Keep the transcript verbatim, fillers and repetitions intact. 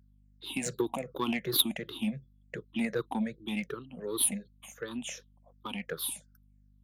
His vocal quality suited him to play the comic baritone roles in French operettas.